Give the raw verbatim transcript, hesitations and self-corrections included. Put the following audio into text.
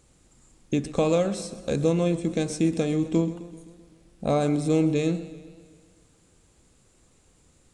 it colors. I don't know if you can see it on YouTube. I'm zoomed in.